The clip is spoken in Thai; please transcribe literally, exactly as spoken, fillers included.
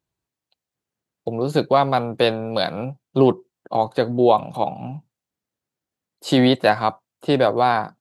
ผมรู้สึกว่ามันเป็นเหมือนหลุดออกจากบ่วงของชีวิตอะครับที่แบบว่า